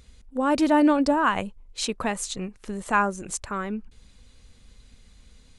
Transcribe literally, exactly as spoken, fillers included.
"Why did I not die?" she questioned for the thousandth time.